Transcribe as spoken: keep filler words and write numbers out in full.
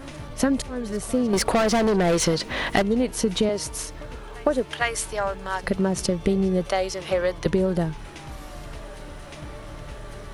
Sometimes the scene is quite animated, and then it suggests what a place the old market must have been in the days of Herod the Builder.